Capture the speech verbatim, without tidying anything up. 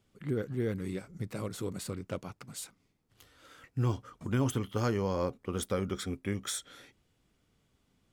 lyö, lyönyt ja mitä oli, Suomessa oli tapahtumassa? No, kun Neuvostoliitto hajoaa tuhatyhdeksänsataayhdeksänkymmentäyksi,